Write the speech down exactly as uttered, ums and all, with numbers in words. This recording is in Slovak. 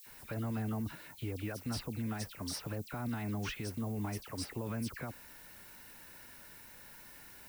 fenoménom, je viacnásobným majstrom sveta, najnovšie znovu majstrom Slovenska.